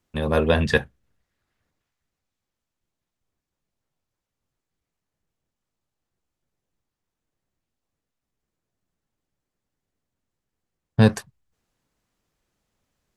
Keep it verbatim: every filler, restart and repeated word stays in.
oynuyorlar bence. Evet.